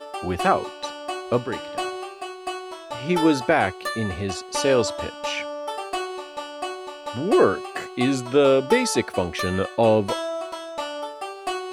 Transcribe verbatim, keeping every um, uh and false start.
without a breakdown. He was back in his sales pitch. Work is the basic function of